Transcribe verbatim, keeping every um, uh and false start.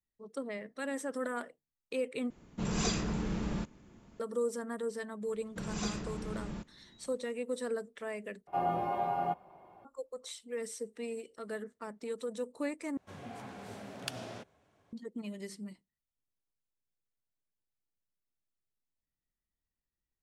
वो तो है, पर ऐसा थोड़ा एक इन- मतलब रोजाना रोजाना बोरिंग खाना, तो थोड़ा सोचा कि कुछ अलग ट्राई करते। आपको कुछ रेसिपी अगर आती हो तो जो क्विक एंड झटनी हो जिसमें।